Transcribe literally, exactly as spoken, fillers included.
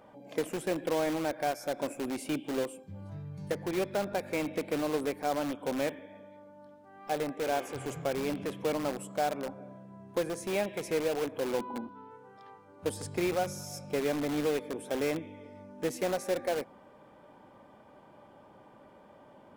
Jesús entró en una casa con sus discípulos y acudió tanta gente que no los dejaba ni comer. Al enterarse, sus parientes fueron a buscarlo, pues decían que se había vuelto loco. Los escribas que habían venido de Jerusalén decían acerca de